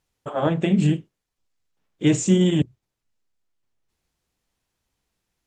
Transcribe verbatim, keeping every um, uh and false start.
Aham, entendi. Esse.